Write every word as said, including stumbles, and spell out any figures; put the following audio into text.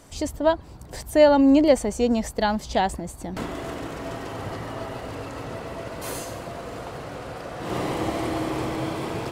В целом, не для соседних стран в частности.